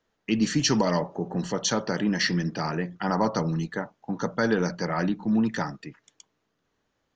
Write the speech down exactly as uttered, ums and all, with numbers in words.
Edificio barocco con facciata rinascimentale a navata unica con cappelle laterali comunicanti.